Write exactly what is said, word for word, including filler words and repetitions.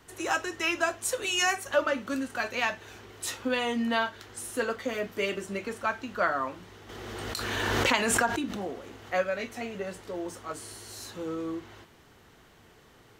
The other day, the twins, oh my goodness guys, they have twin silicone babies. Nick's got the girl, Penny's got the boy, and when I tell you this, those are so